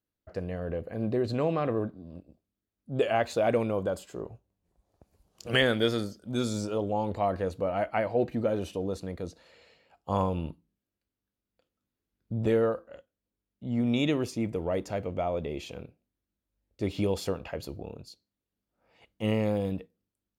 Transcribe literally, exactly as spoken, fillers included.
the narrative. And there's no amount of, actually, I don't know if that's true. Man, this is this is a long podcast, but I, I hope you guys are still listening, because um, there, you need to receive the right type of validation to heal certain types of wounds. And